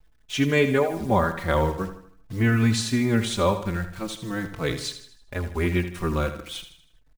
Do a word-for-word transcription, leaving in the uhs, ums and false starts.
She made no remark, however, merely seating herself in her customary place, and waited for letters.